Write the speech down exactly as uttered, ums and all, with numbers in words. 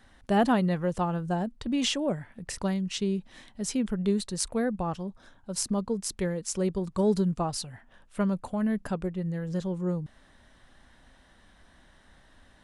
"That I never thought of that, to be sure," exclaimed she, as he produced a square bottle of smuggled spirits labelled Goldenwasser from a corner cupboard in their little room.